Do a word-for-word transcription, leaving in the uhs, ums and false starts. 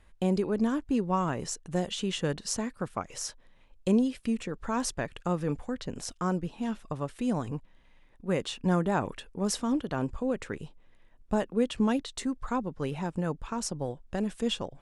and it would not be wise that she should sacrifice any future prospect of importance on behalf of a feeling which, no doubt, was founded on poetry, but which might too probably have no possible beneficial